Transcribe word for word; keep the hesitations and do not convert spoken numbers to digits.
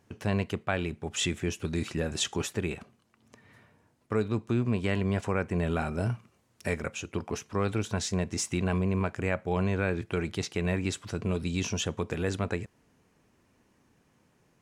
θα είναι και πάλι υποψήφιος το δύο χιλιάδες είκοσι τρία. Προειδοποιούμε για άλλη μια φορά την Ελλάδα, έγραψε ο Τούρκος πρόεδρος, να συνετιστεί, να μείνει μακριά από όνειρα, ρητορικές και ενέργειες που θα την οδηγήσουν σε αποτελέσματα